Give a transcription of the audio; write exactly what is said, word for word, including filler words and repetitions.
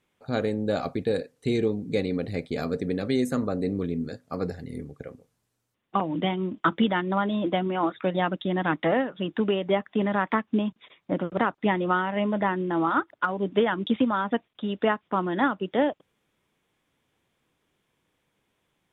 හරින්ද අපිට තේරුම් ගැනීමට හැකියාව තිබෙනවා. අපි ඒ සම්බන්ධයෙන් මුලින්ම අවධානය යොමු කරමු. ඔව් දැන් අපි දන්නවනේ දැන් මේ ඕස්ට්‍රේලියාව කියන රට ඍතු භේදයක් තියෙන රටක්නේ. ඒකෝට අපි අනිවාර්යයෙන්ම දන්නවා අවුරුද්දේ යම්කිසි මාස කීපයක් පමණ අපිට